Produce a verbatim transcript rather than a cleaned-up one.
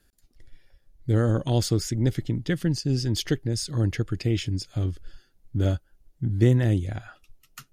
There are also significant differences in strictness or interpretations of the Vinaya.